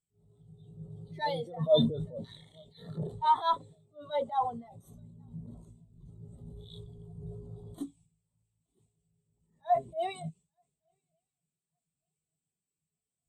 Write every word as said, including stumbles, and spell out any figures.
Try this now. Like this one. Uh-huh. We'll invite that one next. Alright, here we go.